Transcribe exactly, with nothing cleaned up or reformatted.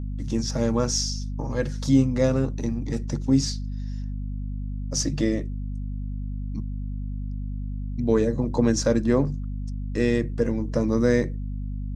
quién sabe más. Vamos a ver quién gana en este quiz. Así que voy a comenzar yo eh, preguntándote